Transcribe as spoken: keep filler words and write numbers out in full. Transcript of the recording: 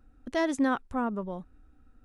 but that is not probable.